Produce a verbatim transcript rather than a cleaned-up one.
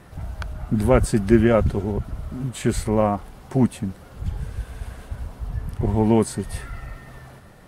двадцять дев'ятого числа Путін оголосить